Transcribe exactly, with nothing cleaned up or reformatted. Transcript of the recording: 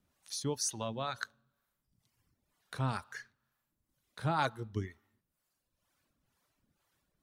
все в словах «как», «как бы».